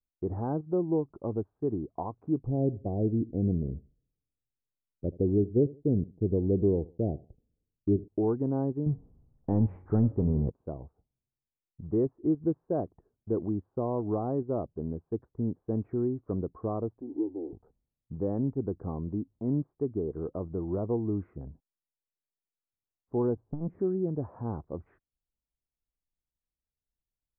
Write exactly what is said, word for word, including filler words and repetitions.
It has the look of a city occupied by the enemy. But the resistance to the liberal sect is organizing and strengthening itself. This is the sect that we saw rise up in the sixteenth century from the Protestant revolt, then to become the instigator of the revolution. For a century and a half of